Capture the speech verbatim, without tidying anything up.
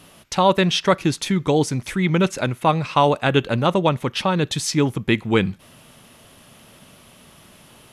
Tao then struck his two goals in three minutes and Fang Hao added another one for China to seal the big win.